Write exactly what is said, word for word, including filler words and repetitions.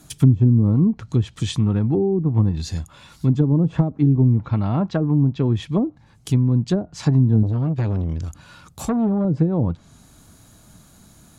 싶은 질문, 듣고 싶으신 노래 모두 보내주세요. 문자번호 샵 일공육일, 짧은 문자 오십 원, 긴 문자 사진 전송은 백 원입니다. 콩 이용하세요.